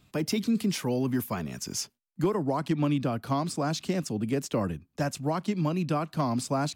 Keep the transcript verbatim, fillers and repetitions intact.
by taking control of your finances. Go to rocketmoney.com slash cancel to get started. That's rocketmoney.com slash